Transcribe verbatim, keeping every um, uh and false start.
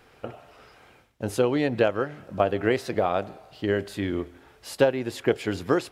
And so we endeavor, by the grace of God, here to study the Scriptures verse